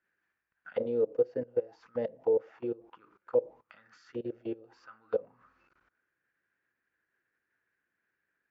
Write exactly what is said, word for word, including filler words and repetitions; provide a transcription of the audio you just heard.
I knew a person who has met both Phey Yew Kok and Se Ve Shanmugam.